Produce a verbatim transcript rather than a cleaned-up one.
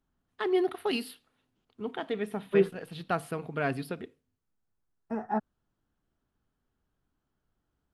A minha nunca foi isso. Nunca teve essa Pois festa, essa agitação com o Brasil, sabia? é,